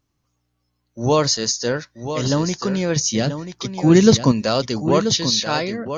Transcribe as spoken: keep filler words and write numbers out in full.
Worcester es la única universidad que cubre los condados de Worcestershire